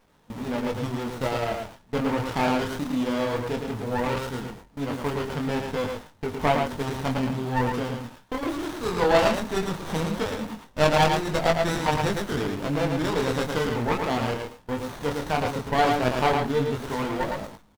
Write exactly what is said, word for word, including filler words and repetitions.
you know, that he was uh, going to retire as C E O, or get divorced, or, you know, further commit to his private space company, Blue Origin. So it was just the landscape was changing, and I needed to update my history. And then really, as I started to work on it, was just kind of surprised at how good the story was.